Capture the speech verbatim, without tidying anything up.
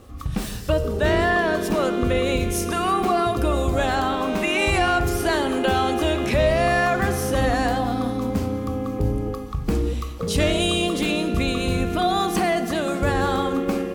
But that's what makes the world go round, the ups and downs, a carousel, changing people's heads around.